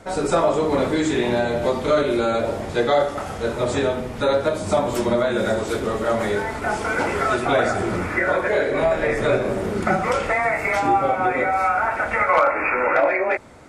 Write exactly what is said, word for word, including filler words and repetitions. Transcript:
täpselt samasugune füüsiline kontroll, see kaart, et noh, siin on täpselt samasugune välja nagu see programmi display'is. Okei, no,